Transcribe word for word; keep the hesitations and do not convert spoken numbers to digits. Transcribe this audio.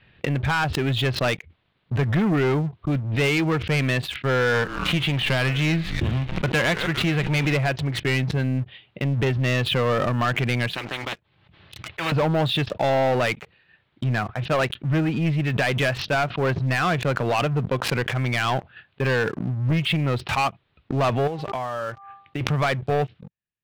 in the past it was just like the guru, who they were famous for teaching strategies, mm-hmm. but their expertise, like maybe they had some experience in, in business or, or marketing or something, but it was almost just all like, you know, I felt like really easy to digest stuff, whereas now I feel like a lot of the books that are coming out that are reaching those top levels are, they provide both